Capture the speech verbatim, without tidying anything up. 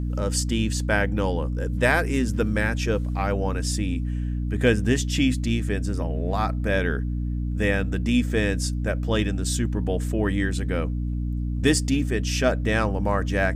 of Steve Spagnuolo. That is the matchup I want to see, because this Chiefs defense is a lot better than the defense that played in the Super Bowl four years ago. This defense shut down Lamar Jackson.